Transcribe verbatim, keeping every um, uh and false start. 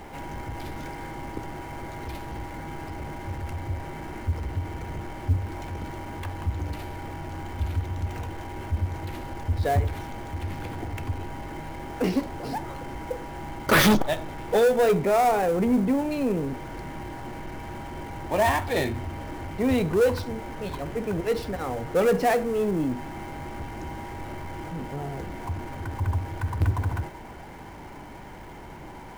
Shite. Oh my god, what are you doing? What happened? Dude, you glitched me. I'm freaking glitched now. Don't attack me. Oh my god.